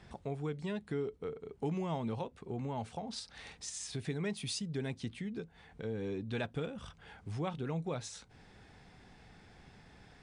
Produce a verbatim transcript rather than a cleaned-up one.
On voit bien que, euh, au moins en Europe, au moins en France, ce phénomène suscite de l'inquiétude, euh, de la peur, voire de l'angoisse.